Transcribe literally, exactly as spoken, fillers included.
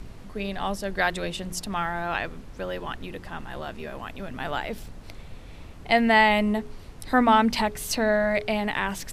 Queen, also graduation's tomorrow. I really want you to come. I love you. I want you in my life. And then her mom texts her and asks